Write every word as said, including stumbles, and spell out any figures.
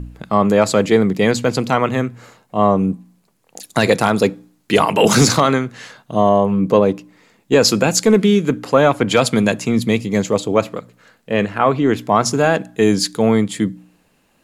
Um, they also had Jalen McDaniels spend some time on him. Um, like at times, like Biyombo was on him. Um, but like, yeah, so that's going to be the playoff adjustment that teams make against Russell Westbrook. And how he responds to that is going to